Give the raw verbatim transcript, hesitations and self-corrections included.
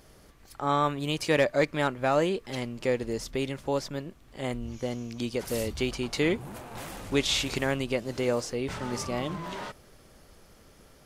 Um, you need to go to Oakmount Valley and go to the Speed Enforcement, and then you get the G T two, which you can only get in the D L C from this game.